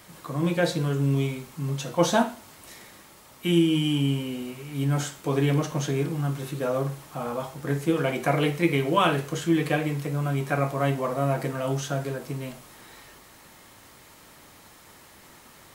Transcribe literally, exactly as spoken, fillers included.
económica, si no es muy mucha cosa, y, y nos podríamos conseguir un amplificador a bajo precio. La guitarra eléctrica igual, es posible que alguien tenga una guitarra por ahí guardada que no la usa, que la tiene